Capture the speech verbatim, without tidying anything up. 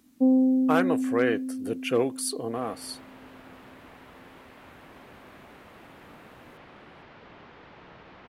I'm afraid the joke's on us.